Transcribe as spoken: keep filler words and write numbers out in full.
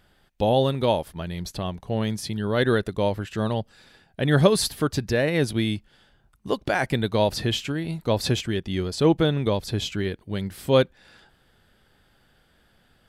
Ball and Golf. My name's Tom Coyne, senior writer at the Golfers Journal, and your host for today as we look back into golf's history, golf's history at the U S Open, golf's history at Winged Foot.